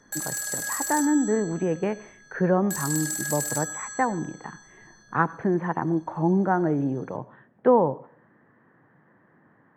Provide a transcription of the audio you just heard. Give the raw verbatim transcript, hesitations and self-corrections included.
것이죠. 사단은 늘 우리에게 그런 방법으로 찾아옵니다. 아픈 사람은 건강을 이유로, 또